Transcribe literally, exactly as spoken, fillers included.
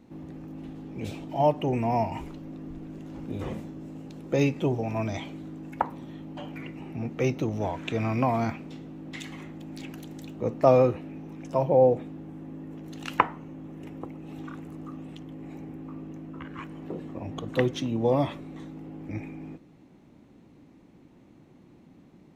アートなペイトゥボのねペイトゥボkia nó nó có tơ tơ hô còn có tơ chi quá